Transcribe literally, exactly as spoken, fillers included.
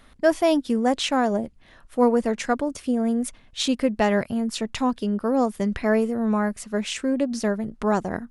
No thank you, let Charlotte, for with her troubled feelings she could better answer talking girls than parry the remarks of her shrewd observant brother.